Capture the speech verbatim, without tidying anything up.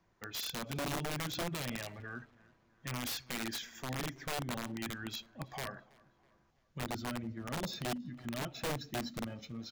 are seven millimeters in diameter and are spaced forty-three millimeters apart. When designing your own seat, you cannot change these dimensions